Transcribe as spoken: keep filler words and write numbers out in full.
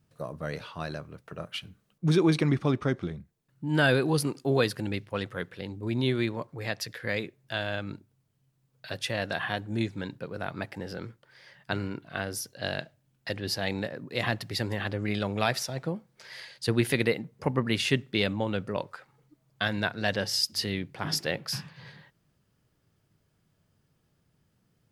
got a very high level of production. Was it always going to be polypropylene? No, it wasn't always going to be polypropylene. But we knew we we had to create um, a chair that had movement but without mechanism. And as uh, Ed was saying, it had to be something that had a really long life cycle. So we figured it probably should be a monoblock, and that led us to plastics.